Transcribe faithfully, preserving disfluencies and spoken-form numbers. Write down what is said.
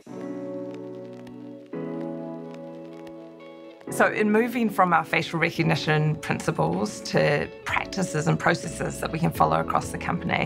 So in moving from our facial recognition principles to practices and processes that we can follow across the company,